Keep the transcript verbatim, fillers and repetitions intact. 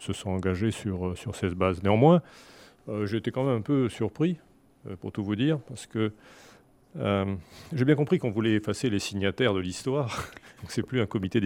se sont engagés sur, sur cette base. Néanmoins, euh, j'ai été quand même un peu surpris, euh, pour tout vous dire, parce que euh, j'ai bien compris qu'on voulait effacer les signataires de l'histoire. Donc c'est plus un comité